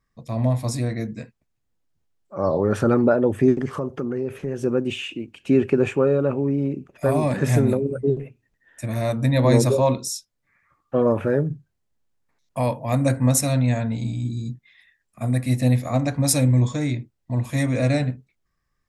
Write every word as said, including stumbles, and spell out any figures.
طعمها فظيع جدا. اه، ويا سلام بقى لو في الخلطة اللي هي فيها زبادي ش- كتير كده شوية، لهوي فاهم، اه تحس ان يعني هو ايه تبقى الدنيا بايظة الموضوع. خالص. اه فاهم. اه وعندك مثلا يعني، عندك ايه تاني؟ عندك مثلا الملوخية، ملوخية بالأرانب.